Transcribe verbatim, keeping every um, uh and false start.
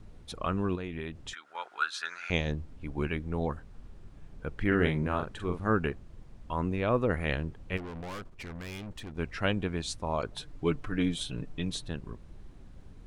unrelated to what was in hand he would ignore, appearing not to have heard it. On the other hand, a remark germane to the trend of his thoughts would produce an instant